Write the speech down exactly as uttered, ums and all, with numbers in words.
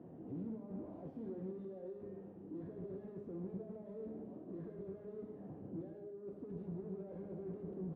ही मागणी अशी घडलेली आहे. एका ठिकाणी संविधान आहे, एका ठिकाणी न्याय व्यवस्थेची भूक राखण्यासाठी